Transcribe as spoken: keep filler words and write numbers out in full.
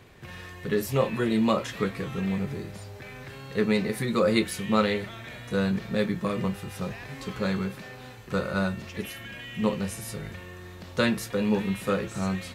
but it's not really much quicker than one of these. I mean, if you've got heaps of money, then maybe buy one for fun to play with, but um, it's not necessary. Don't spend more than thirty pounds.